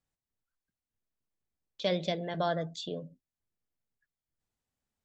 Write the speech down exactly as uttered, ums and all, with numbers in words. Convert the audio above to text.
चल चल, मैं बहुत अच्छी हूँ।